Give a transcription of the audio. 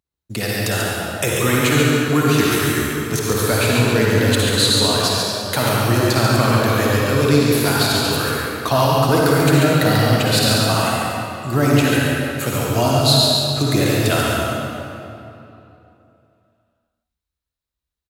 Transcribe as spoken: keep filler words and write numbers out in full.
Get it done. At Grainger, we're here for you with professional grade industrial supplies. Count on real-time product availability and fast delivery. Call click grainger dot com or just stop by. Grainger, for the ones who get it done.